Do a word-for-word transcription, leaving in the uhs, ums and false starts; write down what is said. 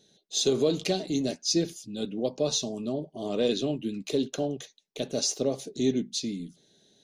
Ce volcan inactif ne doit pas son nom en raison d'une quelconque catastrophe éruptive.